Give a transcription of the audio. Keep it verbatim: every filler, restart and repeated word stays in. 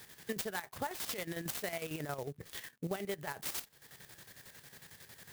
into that question and say, you know, when did that